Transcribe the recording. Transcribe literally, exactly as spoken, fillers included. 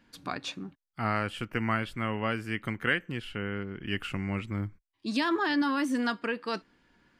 спадщина. А що ти маєш на увазі конкретніше, якщо можна? Я маю на увазі, наприклад,